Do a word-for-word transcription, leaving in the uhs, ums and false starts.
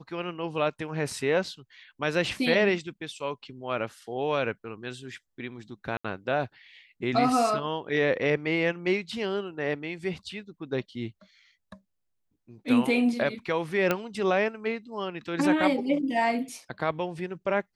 porque o ano novo lá tem um recesso, mas as férias Sim. do pessoal que mora fora, pelo menos os primos do Canadá, eles Aham. são, é, é meio, é meio de ano, né? É meio invertido com o daqui. Então, é Entendi. porque é o verão de lá é no meio do ano, então eles Ah, é acabam, verdade. acabam vindo para